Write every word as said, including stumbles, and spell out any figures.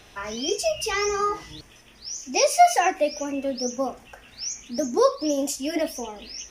our YouTube channel. This is our Taekwondo the book. The book means uniform.